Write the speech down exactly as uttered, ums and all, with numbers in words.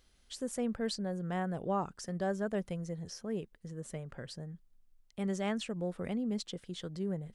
It's the same person as a man that walks and does other things in his sleep is the same person, and is answerable for any mischief he shall do in it.